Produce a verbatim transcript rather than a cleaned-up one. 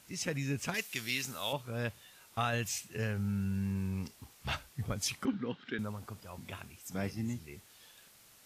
ist ja diese Zeit gewesen auch, äh, als, ähm, ich meine, sie kommt noch drin, man kommt ja auch gar nichts. Weiß ich nicht.